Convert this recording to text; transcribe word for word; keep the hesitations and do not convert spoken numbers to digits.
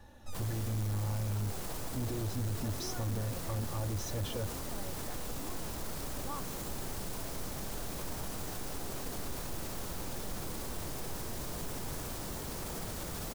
Breathing Narayan, engaging in deep slumber on Adi Sesha.